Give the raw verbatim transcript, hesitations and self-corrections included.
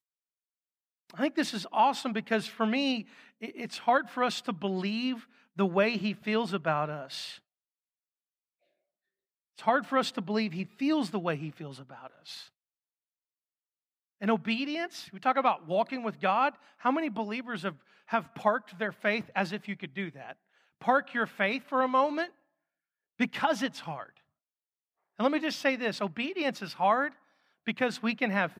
I think this is awesome because for me, it's hard for us to believe the way He feels about us. It's hard for us to believe He feels the way He feels about us. And obedience, we talk about walking with God. How many believers have, have parked their faith as if you could do that? Park your faith for a moment because it's hard. And let me just say this, obedience is hard because we can have